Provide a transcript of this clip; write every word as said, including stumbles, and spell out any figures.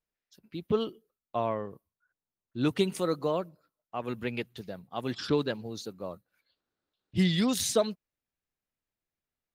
So people are looking for a God. I will bring it to them. I will show them who's the God. He used some